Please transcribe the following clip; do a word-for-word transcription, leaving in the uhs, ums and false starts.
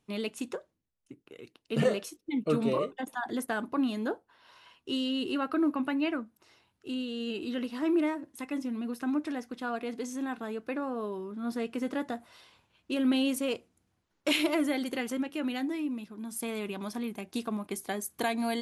en el éxito, en el éxito, en el Jumbo, Ok. la, esta- la estaban poniendo y iba con un compañero. Y, y yo le dije, ay, mira, esa canción me gusta mucho, la he escuchado varias veces en la radio, pero no sé de qué se trata. Y él me dice, o sea, literal se me quedó mirando y me dijo, no sé, deberíamos salir de aquí, como que está extraño